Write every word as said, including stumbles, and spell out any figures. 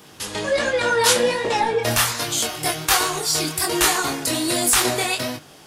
쉽다 또 싫다며 뒤에서 내